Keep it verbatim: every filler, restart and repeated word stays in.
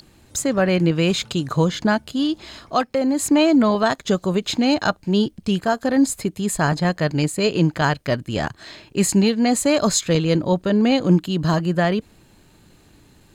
सबसे बड़े निवेश की घोषणा की और टेनिस में नोवाक जोकोविच ने अपनी टीकाकरण स्थिति साझा करने से इनकार कर दिया। इस निर्णय से ऑस्ट्रेलियन ओपन में उनकी भागीदारी